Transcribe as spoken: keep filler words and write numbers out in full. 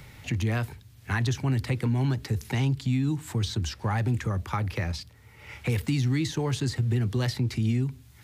Mister Jeff, and I just want to take a moment to thank you for subscribing to our podcast. Hey, if these resources have been a blessing to you,